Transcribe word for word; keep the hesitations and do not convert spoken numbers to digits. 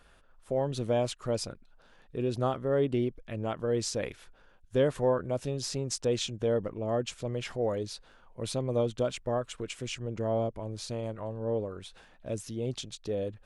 forms a vast crescent. It is not very deep and not very safe. Therefore, nothing is seen stationed there but large Flemish hoys, or some of those Dutch barks which fishermen draw up on the sand on rollers, as the ancients did,